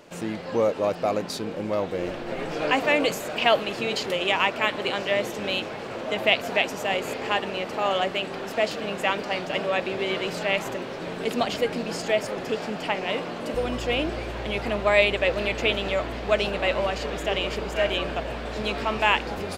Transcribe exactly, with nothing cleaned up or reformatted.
The work-life balance and, and well-being. I found it's helped me hugely. Yeah, I can't really underestimate the effects of exercise had on me at all. I think, especially in exam times, I know I'd be really, really stressed, and as much as it can be stressful taking time out to go and train, and you're kind of worried about when you're training, you're worrying about, oh, I should be studying, I should be studying, but when you come back, you feel